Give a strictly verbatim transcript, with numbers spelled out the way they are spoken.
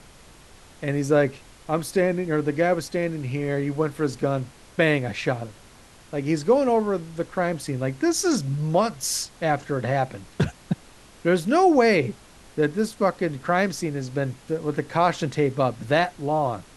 And he's like, I'm standing, or the guy was standing here. He went for his gun. Bang, I shot him. Like, he's going over the crime scene. Like, this is months after it happened. There's no way that this fucking crime scene has been with the caution tape up that long.